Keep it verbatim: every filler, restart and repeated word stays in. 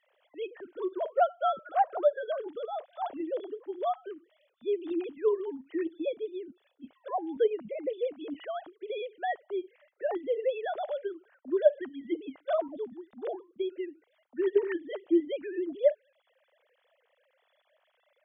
Bütün topraktan karşılaşacağım sana sadece yolunu kullandım. Yemin ediyorum Türkiye'deyim, İstanbul'dayım demeliyim, şu an bile yetmezdi. Gözlerime inanamadım. Burası bizim İstanbul'umuz mu dedim. Gözümüzde sizde görün diye.